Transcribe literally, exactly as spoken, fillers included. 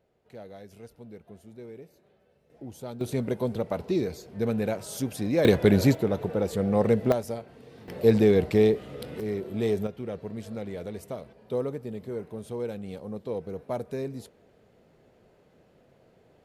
que haga es responder con sus deberes, usando siempre contrapartidas, de manera subsidiaria. Pero insisto, la cooperación no reemplaza el deber que eh, le es natural por misionalidad al Estado. Todo lo que tiene que ver con soberanía, o no todo, pero parte del discurso